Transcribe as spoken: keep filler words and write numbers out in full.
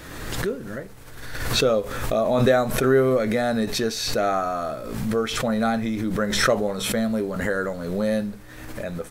It's good, right? So uh, on down through, again, it just, uh, verse twenty-nine, he who brings trouble on his family will inherit only wind, and the